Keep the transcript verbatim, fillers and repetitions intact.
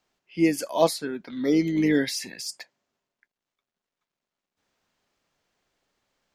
He is also the main lyricist.